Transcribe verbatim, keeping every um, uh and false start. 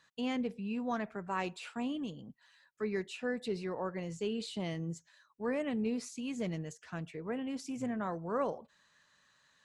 And if you want to provide training for your churches, your organizations, we're in a new season in this country. We're in a new season in our world.